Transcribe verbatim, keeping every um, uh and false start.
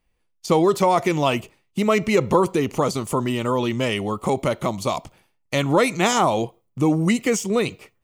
So we're talking like he might be a birthday present for me in early May where Kopech comes up. And right now, the weakest link